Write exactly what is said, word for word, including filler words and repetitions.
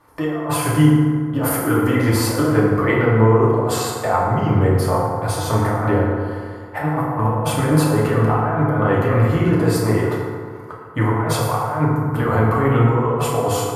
Det er også fordi, jeg føler virkelig selv, at på en eller anden måde også er min mentor, altså som Guardian. Han var også mentor igennem Iron Man og igennem hele Destiny et. I Rise of Iron blev han på en eller anden måde også vores